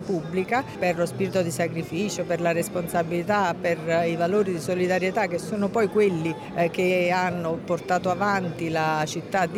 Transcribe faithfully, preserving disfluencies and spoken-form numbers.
pubblica per lo spirito di sacrificio, per la responsabilità, per i valori di solidarietà che sono poi quelli eh, che hanno portato avanti la città di